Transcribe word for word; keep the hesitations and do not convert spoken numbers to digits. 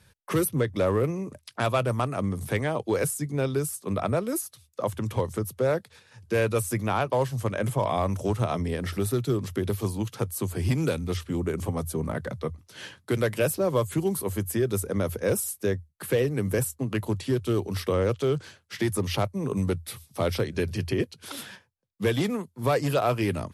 Chris McLaren, er war der Mann am Empfänger, U S-Signalist und Analyst auf dem Teufelsberg, der das Signalrauschen von N V A und Roter Armee entschlüsselte und später versucht hat zu verhindern, dass Spione Informationen ergattern. Günter Gressler war Führungsoffizier des M F S, der Quellen im Westen rekrutierte und steuerte, stets im Schatten und mit falscher Identität. Berlin war ihre Arena.